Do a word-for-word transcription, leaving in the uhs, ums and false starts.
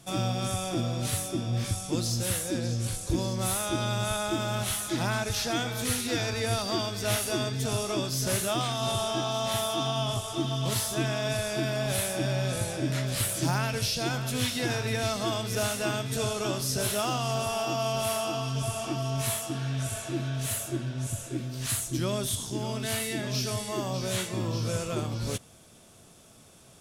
حسین کمک، هر شب تو گریه هام زدم تو رو صدا حسین، هر شب تو گریه هام زدم تو رو صدا. جز خونه شما بگو برم